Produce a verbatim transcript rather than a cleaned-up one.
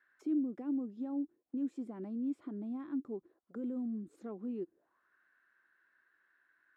थि मोगा मोगियाव नेवसिजानायनि साननाया आंखौ गोलोमस्रावहोयो।